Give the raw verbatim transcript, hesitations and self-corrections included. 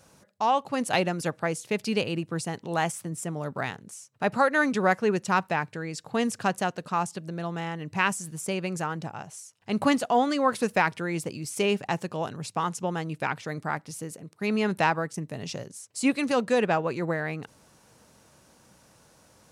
All Quince items are priced fifty to eighty percent less than similar brands. By partnering directly with top factories, Quince cuts out the cost of the middleman and passes the savings on to us. And Quince only works with factories that use safe, ethical, and responsible manufacturing practices and premium fabrics and finishes. So you can feel good about what you're wearing.